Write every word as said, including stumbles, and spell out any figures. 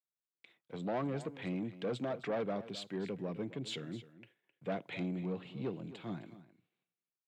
As long as the pain does not drive out the spirit of love and concern, that pain will heal in time.